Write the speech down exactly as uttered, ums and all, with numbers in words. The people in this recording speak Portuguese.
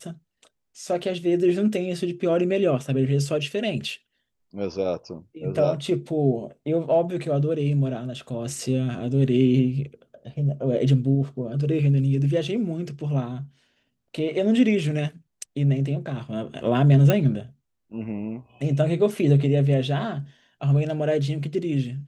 Só que às vezes não tem isso de pior e melhor, sabe? Às vezes só diferente. Exato, Então, exato. tipo, eu, óbvio que eu adorei morar na Escócia, adorei Reino- Edimburgo, adorei Reino Unido, viajei muito por lá. Porque eu não dirijo, né? E nem tenho carro, né? Lá menos ainda. Uhum. Então, o que que eu fiz? Eu queria viajar, arrumei um namoradinho que dirige.